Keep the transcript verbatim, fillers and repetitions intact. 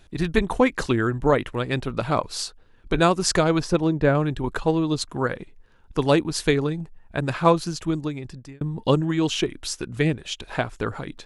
It had been quite clear and bright when I entered the house, but now the sky was settling down into a colorless gray, the light was failing, and the houses dwindling into dim, unreal shapes that vanished at half their height.